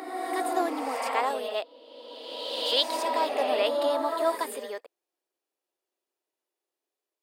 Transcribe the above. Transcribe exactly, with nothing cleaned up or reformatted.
活動にも力を入れ、地域社会との連携も強化する予定。